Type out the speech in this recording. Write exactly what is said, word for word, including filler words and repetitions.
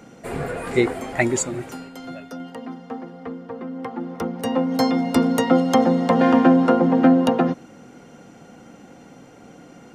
Okay, thank you so much.